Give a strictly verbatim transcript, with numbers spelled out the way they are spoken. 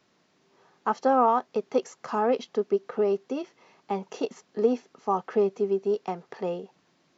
after all IT takes courage to be creative and kids live for creativity and play